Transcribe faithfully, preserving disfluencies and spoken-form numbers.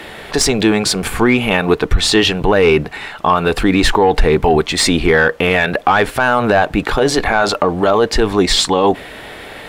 Practicing doing some freehand with the precision blade on the three D scroll table, which you see here, and I found that because it has a relatively slow